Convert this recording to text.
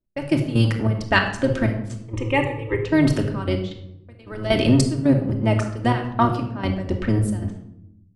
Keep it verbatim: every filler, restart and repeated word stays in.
Bécafigue went back to the prince, and together they returned to the cottage, where they were led into the room next to that occupied by the princess.